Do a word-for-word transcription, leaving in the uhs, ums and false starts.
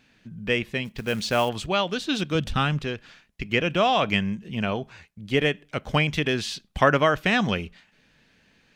they think to themselves, well, this is a good time to to get a dog and, you know, get it acquainted as part of our family.